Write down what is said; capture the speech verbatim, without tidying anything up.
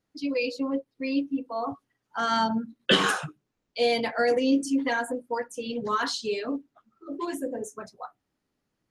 Situation with three people um, in early two thousand fourteen, Wash U. Who was supposed to went to what?